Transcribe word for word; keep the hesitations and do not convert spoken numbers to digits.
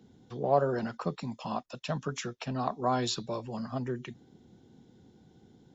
Water in a cooking pot, the temperature cannot rise above one hundred degrees.